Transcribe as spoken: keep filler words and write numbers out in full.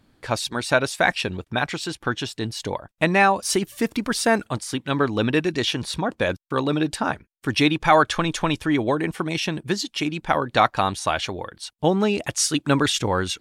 customer satisfaction with mattresses purchased in-store. And now, save fifty percent on Sleep Number limited edition smart beds for a limited time. For J D Power twenty twenty-three award information, visit j d power dot com slash awards. Only at Sleep Number stores